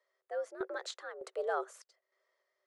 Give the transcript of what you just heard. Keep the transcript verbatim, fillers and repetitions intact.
There was not much time to be lost.